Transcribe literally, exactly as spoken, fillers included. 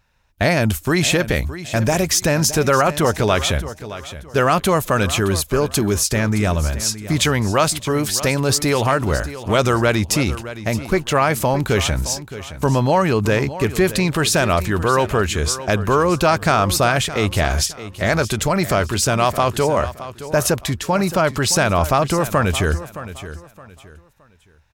And free shipping, and that extends to their outdoor collection. Their outdoor furniture is built to withstand the elements, featuring rust-proof stainless steel hardware, weather-ready teak, and quick-dry foam cushions. For Memorial Day, get fifteen percent off your Burrow purchase at burrow dot com slash acast, and up to twenty-five percent off outdoor. That's up to twenty-five percent off outdoor furniture.